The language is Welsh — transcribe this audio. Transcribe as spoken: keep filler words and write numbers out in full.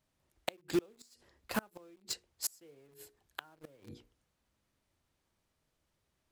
Eglwys Cafwyd sef Arei.